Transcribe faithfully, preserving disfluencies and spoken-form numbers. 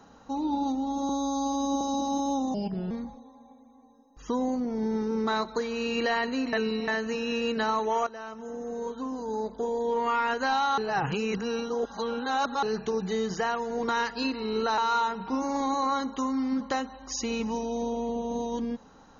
ثم قيل للذين ظلموا ذوقوا عذاب الخلد هل تجزون إلا كنتم تكسبون.